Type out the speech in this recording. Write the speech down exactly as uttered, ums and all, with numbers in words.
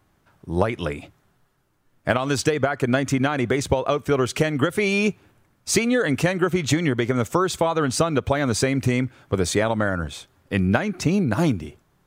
lightly. And on this day back in nineteen ninety, baseball outfielders Ken Griffey Senior and Ken Griffey Junior became the first father and son to play on the same team with the Seattle Mariners in nineteen ninety.